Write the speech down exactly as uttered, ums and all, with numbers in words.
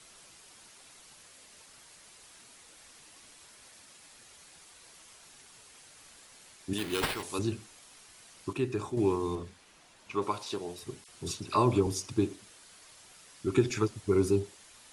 Oui, bien sûr, vas-y. Ok, Tejo, euh, tu vas partir en, en site A ou bien en site B? Lequel tu vas sécuriser?